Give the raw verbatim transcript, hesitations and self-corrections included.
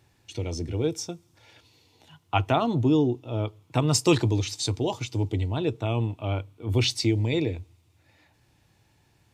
что разыгрывается. А там был... Э, там настолько было, что все плохо, что вы понимали, там э, в эйч ти эм эль